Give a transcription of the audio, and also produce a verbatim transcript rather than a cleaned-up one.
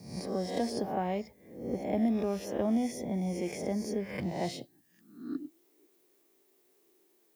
This was justified with Emmendorf's illness and his extensive confession.